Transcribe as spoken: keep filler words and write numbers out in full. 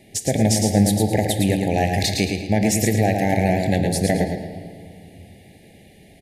Sester na Slovensku pracují jako lékařky, magistry v lékárnách nebo zdravotnictví.